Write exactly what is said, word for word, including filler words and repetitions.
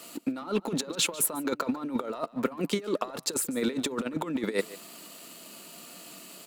ನಾಲ್ಕು ಜಲಶ್ವಾಸಾಂಗ ಕಮಾನುಗಳ bronchial arches ಮೇಲೆ ಜೋಡಣೆಗೊಂಡಿವೆ.